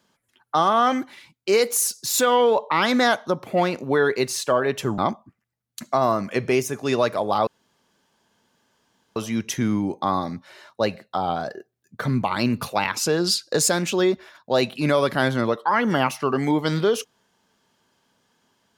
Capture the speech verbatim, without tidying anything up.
Um, it's so I'm at the point where it started to up. Um, it basically like allows you to um like uh combine classes essentially. Like, you know, the kinds of like I mastered a move in this